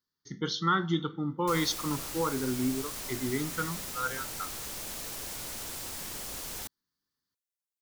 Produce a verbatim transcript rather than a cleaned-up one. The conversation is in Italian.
Questi personaggi dopo un po' escono fuori dal libro e diventano la realtà.